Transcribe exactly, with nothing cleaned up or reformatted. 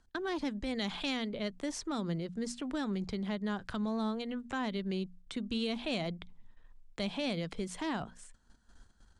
I might have been a hand at this moment if Mister Wilmington had not come along and invited me to be a head, the head of his house.